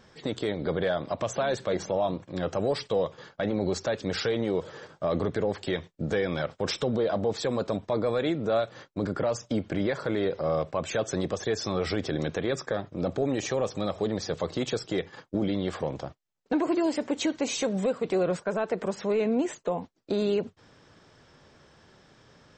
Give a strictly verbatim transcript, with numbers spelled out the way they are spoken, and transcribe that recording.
говоря, опасаясь, по их словам, того, что они могут стать мишенью группировки ДНР. Вот чтобы обо всем этом поговорить, да, мы как раз и приехали пообщаться непосредственно с жителями Торецка. Напомню еще раз, мы находимся фактически у лінії фронту. Нам би хотілося почути, щоб ви хотіли розказати про своє місто і